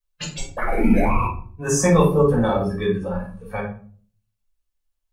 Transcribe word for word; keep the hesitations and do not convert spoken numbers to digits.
The single filter knob is a good design. The fact